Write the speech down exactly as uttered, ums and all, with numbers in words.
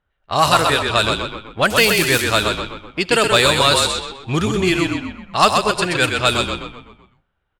ఆహార వ్యర్థాలు, వంట ఇంటి వ్యర్థాలు, ఇతర బయోమాస్, మురుగునీరు, ఆకుపచ్చని వ్యర్థాలు,